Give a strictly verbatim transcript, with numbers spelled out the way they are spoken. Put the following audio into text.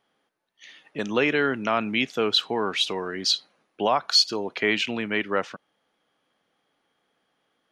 In later, non-mythos horror stories, Bloch still occasionally made reference.